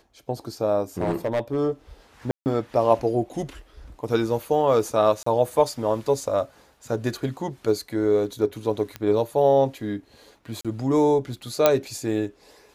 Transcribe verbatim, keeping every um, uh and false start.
Je pense que ça, ça mmh. enferme un peu, même euh, par rapport au couple. Quand tu as des enfants, euh, ça, ça renforce, mais en même temps, ça, ça détruit le couple parce que euh, tu dois tout le temps t'occuper des enfants, tu, plus le boulot, plus tout ça. Et puis, c'est,